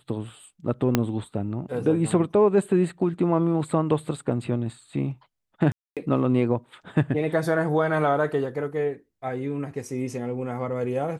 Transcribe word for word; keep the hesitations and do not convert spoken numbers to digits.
todos, a todos nos gustan, ¿no? De- y sobre Exactamente. todo de este disco último a mí me gustaron dos, tres canciones, sí, no lo niego. Tiene canciones buenas, la verdad que ya creo que hay unas que sí dicen algunas barbaridades,